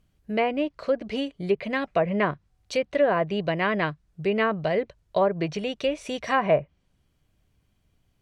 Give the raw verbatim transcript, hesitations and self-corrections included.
मैंने खुद भी लिखना पढ़ना, चित्र आदि बनाना, बिना बल्ब और बिजली के सीखा है।